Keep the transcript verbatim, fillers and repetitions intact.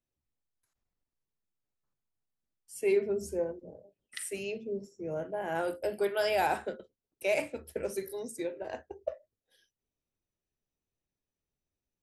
Sí, funciona. Sí, funciona. El cuerno diga, ¿qué? Pero sí funciona.